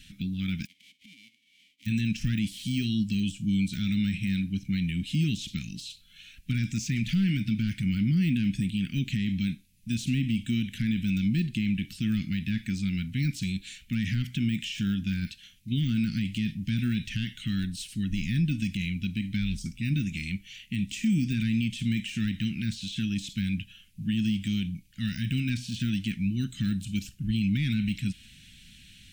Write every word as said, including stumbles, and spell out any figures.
a lot of it, and then try to heal those wounds out of my hand with my new heal spells. But at the same time, at the back of my mind, I'm thinking, okay, but this may be good kind of in the mid-game to clear out my deck as I'm advancing, but I have to make sure that, one, I get better attack cards for the end of the game, the big battles at the end of the game, and two, that I need to make sure I don't necessarily spend really good, or I don't necessarily get more cards with green mana, because